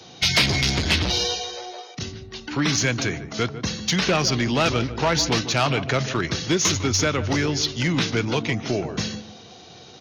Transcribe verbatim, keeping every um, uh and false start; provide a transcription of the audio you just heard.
Presenting the two thousand eleven Chrysler Town and Country. This is the set of wheels you've been looking for.